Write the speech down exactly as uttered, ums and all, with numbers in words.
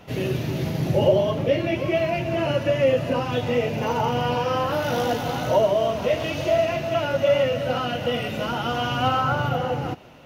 ओ मिल के कदे साडे नाल, ओ मिल के कदे साडे नाल।